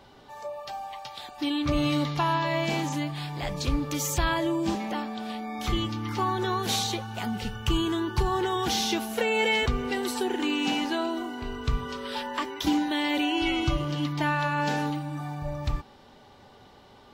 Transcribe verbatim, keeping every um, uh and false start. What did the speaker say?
Nel mio paese la gente saluta chi conosce e anche chi non conosce, offrirebbe un sorriso a chi merita.